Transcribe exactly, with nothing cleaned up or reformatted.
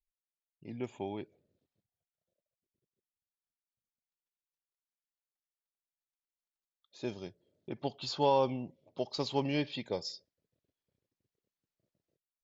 Il le faut, oui. C'est vrai. Et pour qu'il soit, pour que ça soit mieux efficace.